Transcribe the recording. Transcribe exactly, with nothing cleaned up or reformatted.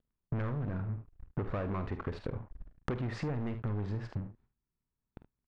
"No, madame," replied Monte Cristo; "but you see I make no resistance."